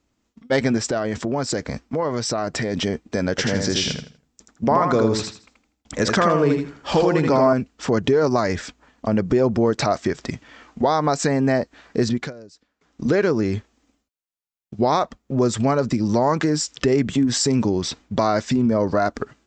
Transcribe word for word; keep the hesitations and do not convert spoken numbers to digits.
Megan Thee Stallion for one second. More of a side tangent than a, a transition. transition. Bongos is currently holding on for dear life on the Billboard Top fifty. Why am I saying that? Is because literally W A P was one of the longest debut singles by a female rapper.